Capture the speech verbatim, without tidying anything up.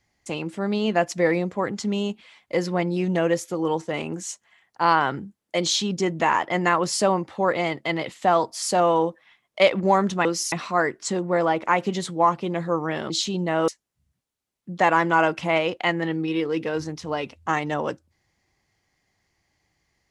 same for me. That's very important to me, is when you notice the little things. Um, and she did that. And that was so important. And it felt so, it warmed my heart to where like I could just walk into her room. She knows that I'm not okay. And then immediately goes into like, I know what